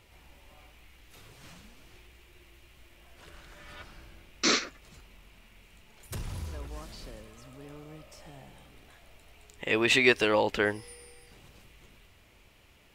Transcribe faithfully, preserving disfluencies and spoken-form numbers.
Hey, we should get their all turn.